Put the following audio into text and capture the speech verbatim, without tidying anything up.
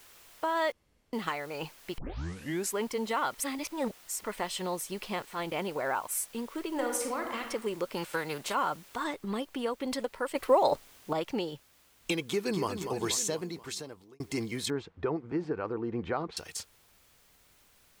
But hire me. Use LinkedIn Jobs. Professionals you can't find anywhere else, including those who aren't actively looking for a new job, but might be open to the perfect role, like me. In a given month, over seventy percent of LinkedIn users don't visit other leading job sites.